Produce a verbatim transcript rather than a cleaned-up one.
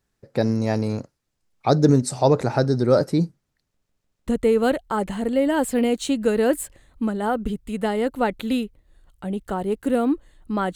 كان يعني حد من صحابك لحد دلوقتي؟ आत्मीयतेवर आधारलेला असण्याची गरज मला भीतीदायक वाटली आणि कार्यक्रम